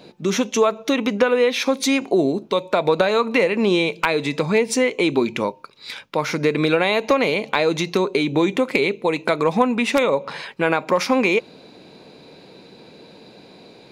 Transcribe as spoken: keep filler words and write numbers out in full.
দুশো চুয়াত্তর বিদ্যালয়ের সচিব ও তত্ত্বাবধায়কদের নিয়ে আয়োজিত হয়েছে এই বৈঠক। পর্ষদের মিলনায়তনে আয়োজিত এই বৈঠকে পরীক্ষা গ্রহণ বিষয়ক নানা প্রসঙ্গে